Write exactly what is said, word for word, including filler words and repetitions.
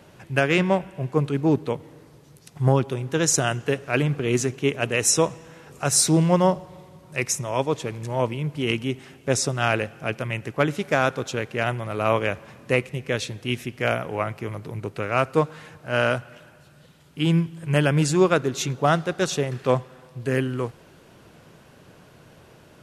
Daremo un contributo molto interessante alle imprese che adesso assumono ex novo, cioè nuovi impieghi, personale altamente qualificato, cioè che hanno una laurea tecnica, scientifica o anche un, un dottorato, eh, in, nella misura del cinquanta per cento dello